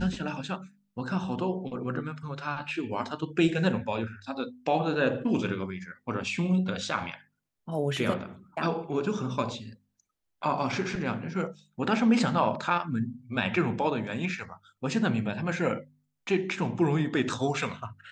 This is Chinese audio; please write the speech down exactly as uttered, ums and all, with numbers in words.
想起来好像我看好多我我这边朋友他去玩，他都背一个那种包，就是他的包是在肚子这个位置或者胸的下面哦，我是在这样的。哎，家。我就很好奇，哦哦，是是这样，就是我当时没想到他们买这种包的原因是什么，我现在明白他们是这这种不容易被偷是吗？